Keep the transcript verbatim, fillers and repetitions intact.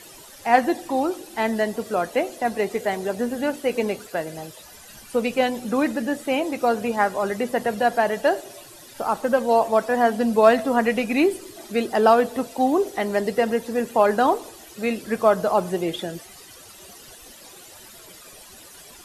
as it cools, and then to plot a temperature time graph. This is your second experiment. So we can do it with the same because we have already set up the apparatus. So after the wa water has been boiled to one hundred degrees, we'll allow it to cool, and when the temperature will fall down, we'll record the observations.